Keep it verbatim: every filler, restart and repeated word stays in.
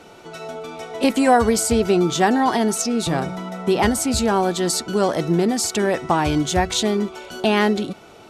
If you are receiving general anesthesia, the anesthesiologist will administer it by injection and